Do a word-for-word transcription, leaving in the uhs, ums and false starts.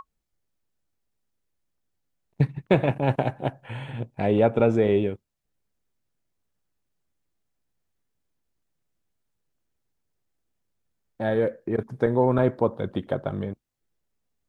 Ahí atrás de ellos. Ah, yo, yo te tengo una hipotética también.